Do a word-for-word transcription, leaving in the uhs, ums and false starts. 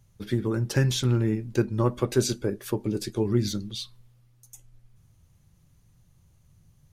people intentionally did not participate for political reasons.